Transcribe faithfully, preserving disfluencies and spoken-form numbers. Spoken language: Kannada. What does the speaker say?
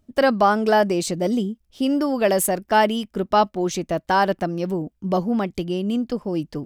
ಸ್ವತಂತ್ರ ಬಾಂಗ್ಲಾದೇಶದಲ್ಲಿ ಹಿಂದೂಗಳ ಸರ್ಕಾರಿ ಕೃಪಾಪೋಷಿತ ತಾರತಮ್ಯವು ಬಹುಮಟ್ಟಿಗೆ ನಿಂತುಹೋಯಿತು.